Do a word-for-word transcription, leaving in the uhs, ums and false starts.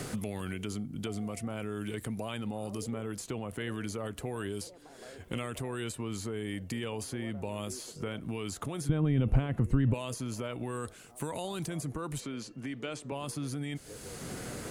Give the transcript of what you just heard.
born. It doesn't it doesn't much matter. I combine them all. It doesn't matter. It's still my favorite is Artorias. And Artorias was a D L C boss that was coincidentally in a pack of three bosses that were, for all intents and purposes, the best bosses in the